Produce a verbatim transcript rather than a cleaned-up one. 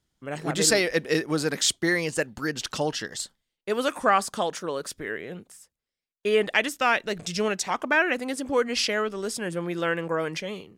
I mean, I Would you say it, it was an experience that bridged cultures? It was a cross-cultural experience. And I just thought, like, did you want to talk about it? I think it's important to share with the listeners when we learn and grow and change.